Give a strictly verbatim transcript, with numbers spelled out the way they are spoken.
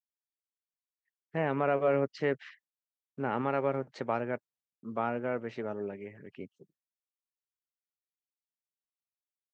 হ্যাঁ, আমার আবার হচ্ছে, না আমার আবার হচ্ছে বার্গার, বার্গার বেশি ভালো লাগে আর কি।